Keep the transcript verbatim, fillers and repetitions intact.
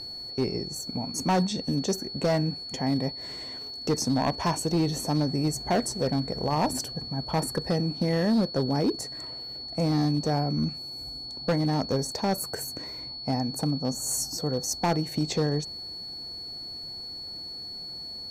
is won't smudge, and just again trying to give some more opacity to some of these parts so they don't get lost with my Posca pen here with the white, and um, bringing out those tusks and some of those sort of spotty features.